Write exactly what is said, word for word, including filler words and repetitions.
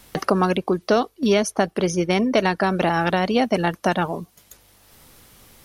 Com a agricultor i ha estat president de la Cambra Agrària de l'Alt Aragó.